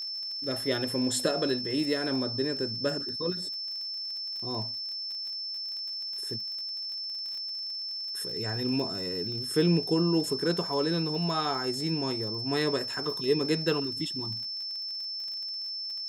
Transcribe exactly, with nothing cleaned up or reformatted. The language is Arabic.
ده في يعني في المستقبل البعيد، يعني اما الدنيا تتبهدل خالص. اه. في في- يعني الم... الفيلم كله فكرته حوالين ان هم عايزين ميه، الميه بقت حاجه قيمه جدا ومفيش ميه.